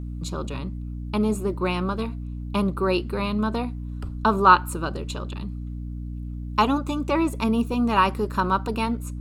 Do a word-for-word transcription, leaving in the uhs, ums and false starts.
children and is the grandmother and great-grandmother of lots of other children. I don't think there is anything that I could come up against